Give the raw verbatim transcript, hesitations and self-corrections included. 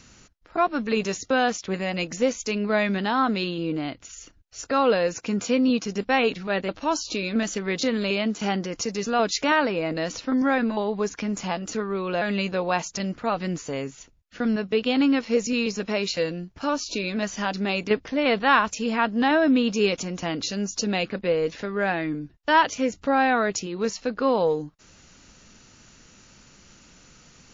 probably dispersed within existing Roman army units. Scholars continue to debate whether Postumus originally intended to dislodge Gallienus from Rome or was content to rule only the western provinces. From the beginning of his usurpation, Postumus had made it clear that he had no immediate intentions to make a bid for Rome, that his priority was for Gaul.